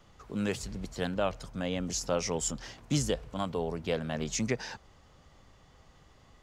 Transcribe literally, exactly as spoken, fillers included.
Universiteti bitirəndə artıq müəyyən bir staj olsun. Biz də buna doğru gəlməliyik. Çünki